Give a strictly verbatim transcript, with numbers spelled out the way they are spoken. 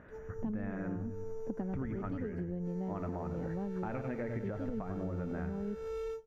than three hundred on a monitor. I don't think I could justify more than that.